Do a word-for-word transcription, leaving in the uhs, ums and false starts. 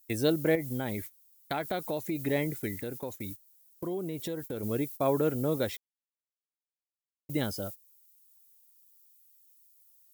Hazel bread knife, Tata coffee grand filter coffee, pro nature turmeric powder नग आशिल्ली कितें आसा?